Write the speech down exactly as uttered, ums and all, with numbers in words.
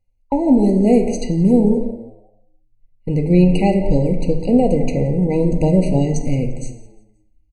Arm your legs to move. And the green caterpillar took another turn round the butterfly's eggs.